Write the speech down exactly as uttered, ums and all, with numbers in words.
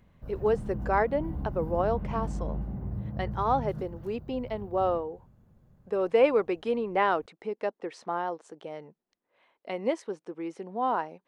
It was the garden of a royal castle, and all had been weeping and woe, though they were beginning now to pick up their smiles again. And this was the reason why.